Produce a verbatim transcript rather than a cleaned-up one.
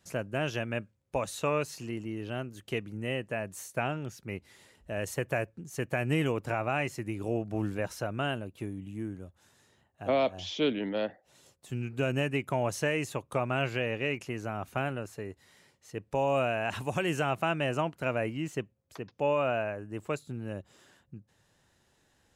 Là-dedans, j'aimais pas ça si les, les gens du cabinet étaient à distance, mais euh, cette, a, cette année là, au travail, c'est des gros bouleversements là, qui ont eu lieu. Là. Euh, Absolument. Tu nous donnais des conseils sur comment gérer avec les enfants. Là. C'est, c'est pas... Euh, avoir les enfants à la maison pour travailler, c'est, c'est pas... Euh, des fois, c'est une... une